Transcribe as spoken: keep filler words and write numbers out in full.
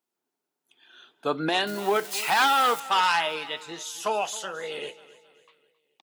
The men were terrified at his sorcery.